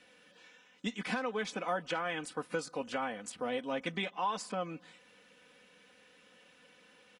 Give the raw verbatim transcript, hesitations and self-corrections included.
You, you kind of wish that our giants were physical giants, right? Like, it'd be awesome